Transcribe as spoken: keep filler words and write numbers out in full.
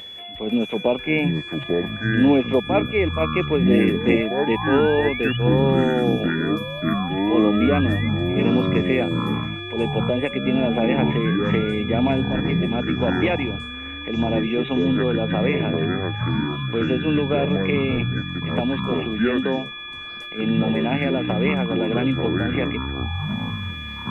Pues nuestro parque, nuestro parque, nuestro parque el parque pues de, de, de todo, de todo colombiano, queremos que sea, por la importancia que tienen las abejas, se, se llama el parque temático apiario, el maravilloso mundo de las abejas. Pues es un lugar que estamos construyendo en homenaje a las abejas, a la gran importancia que